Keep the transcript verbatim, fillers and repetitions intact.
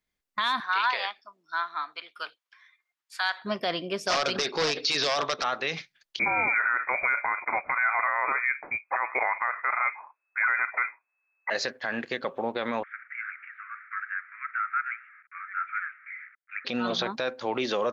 हाँ हाँ ठीक है। यार तुम, हाँ हाँ बिल्कुल, साथ में करेंगे और शॉपिंग। देखो एक चीज और बता दे कि ऐसे ठंड के कपड़ों के हमें लेकिन हो हाँ हाँ सकता है थोड़ी जरूरत